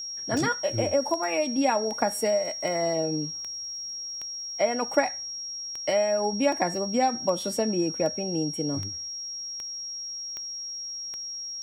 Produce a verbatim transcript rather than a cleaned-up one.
na na e ko ba ye di a wo ka se em e no kre eh obi aka se obi a bo so se me ekua pin ni nti no